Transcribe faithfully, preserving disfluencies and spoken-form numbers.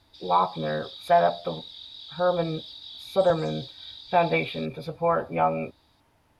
Lochner set up the Herman Suderman Foundation to support young